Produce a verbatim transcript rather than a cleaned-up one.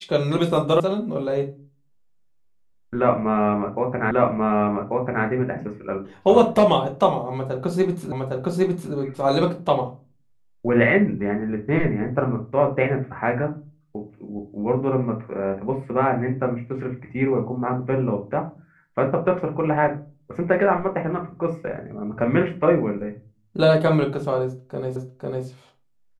كان لابس نضاره مثلا ولا ايه؟ لا ما ما- هو كان ع- لا ما ما- هو كان عديم الإحساس في الأول هو بصراحة. الطمع الطمع عامه القصه دي بت... عامة القصه دي بت... بتعلمك الطمع. والعند، يعني الاتنين. يعني أنت لما بتقعد تعند في حاجة، وب- و- وبرضه لما ت- تبص بقى إن أنت مش تصرف كتير ويكون معاك فيلا وبتاع، فأنت بتخسر كل حاجة. بس أنت كده عمال تحرمنا في القصة، يعني ما ما كملش طيب ولا إيه؟ لا لا، كمل القصه بعد اذنك، كان اسف كان اسف.